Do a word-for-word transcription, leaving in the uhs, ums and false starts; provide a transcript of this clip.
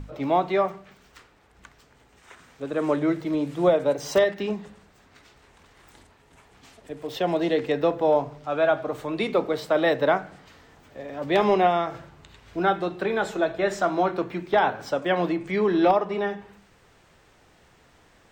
Timoteo, vedremo gli ultimi due versetti e possiamo dire che dopo aver approfondito questa lettera eh, abbiamo una, una dottrina sulla Chiesa molto più chiara, sappiamo di più l'ordine